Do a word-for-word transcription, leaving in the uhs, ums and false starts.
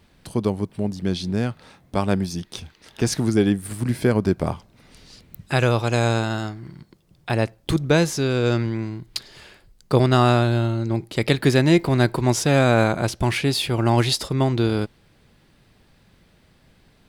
trop dans votre monde imaginaire par la musique. Qu'est-ce que vous avez voulu faire au départ ? Alors, à la, à la toute base, euh, quand on a, donc, il y a quelques années, quand on a commencé à, à se pencher sur l'enregistrement de,